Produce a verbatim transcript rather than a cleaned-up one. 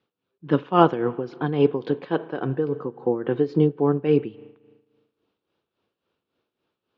The father was unable to cut the umbilical cord of his newborn baby.